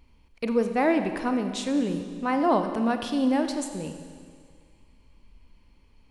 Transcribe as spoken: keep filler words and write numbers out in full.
It was very becoming truly. My lord, the Marquis noticed me.